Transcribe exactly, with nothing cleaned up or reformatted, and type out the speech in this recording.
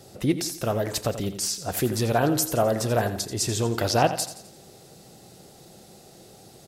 petits, treballs petits. A fills grans, treballs grans. I si són casats,